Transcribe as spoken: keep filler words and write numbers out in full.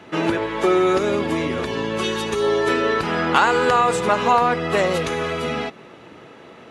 Whippoorwill, I lost my heart there.